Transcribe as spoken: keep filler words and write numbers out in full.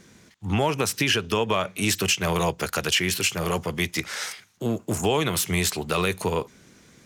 možda stiže doba istočne Europe, kada će istočna Europa biti u, u vojnom smislu daleko